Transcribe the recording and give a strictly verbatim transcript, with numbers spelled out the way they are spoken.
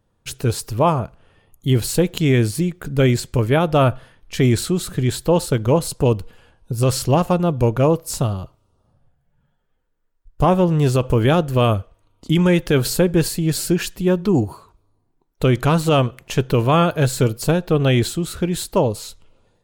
естества и всеки език да изповяда, че Исус Христос е Господ, за слава на Бога Отца. Павел ни заповядва: имайте в себе си същия дух. Той каза, че това е сърцето на Исус Христос.